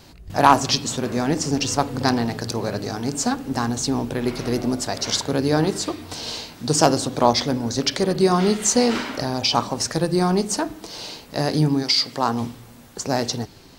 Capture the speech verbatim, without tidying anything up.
Različite su radionice, znači svakog dana je neka druga radionica. Danas imamo prilike da vidimo cvećarsku radionicu. Do sada su prošle muzičke radionice, šahovska radionica. Imamo još u planu sledeće nedelje.